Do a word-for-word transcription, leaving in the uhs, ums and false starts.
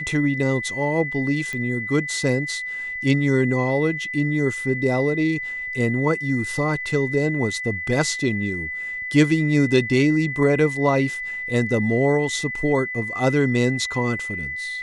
to renounce all belief in your good sense, in your knowledge, in your fidelity, and what you thought till then was the best in you, giving you the daily bread of life and the moral support of other men's confidence.